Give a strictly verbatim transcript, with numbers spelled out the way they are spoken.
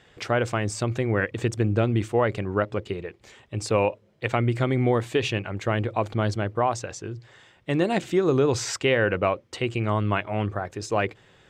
Try to find something where if it's been done before, I can replicate it. And so if I'm becoming more efficient, I'm trying to optimize my processes. And then I feel a little scared about taking on my own practice. Like